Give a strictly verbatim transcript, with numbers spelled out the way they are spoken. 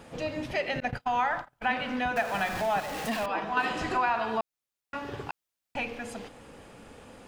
didn't fit in the car, but I didn't know that when I bought it. So I wanted to go out alone. I take this apart.